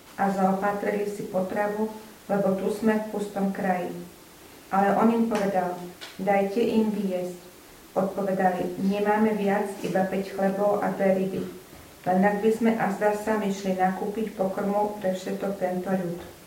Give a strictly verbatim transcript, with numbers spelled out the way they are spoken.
a zaopatrili si potravu, lebo tu sme v pustom kraji. Ale on im povedal, dajte im vyjesť. Odpovedali, nemáme viac, iba päť chlebov a dve ryby. Len ak by sme azda sami šli nakúpiť pokrmu pre všetok tento ľud.